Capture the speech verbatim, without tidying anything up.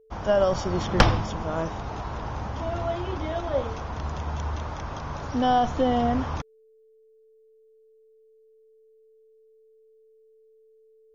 That L C D screen didn't survive. Joey, what are you doing? Nothing.